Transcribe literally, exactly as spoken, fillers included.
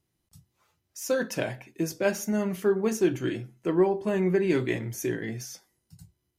Surtech is best known for "Wizardry", the role-playing video game series.